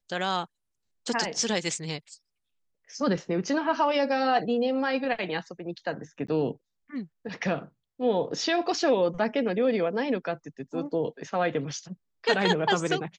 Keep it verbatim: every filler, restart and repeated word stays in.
たら、ちょっとはい。辛いですね。そうですね。うちの母親がにねんまえぐらいに遊びに来たんですけど、うん。なんか、もう塩コショウだけの料理はないのかって言ってずっと騒いでました。辛いのが食べれそ、ない。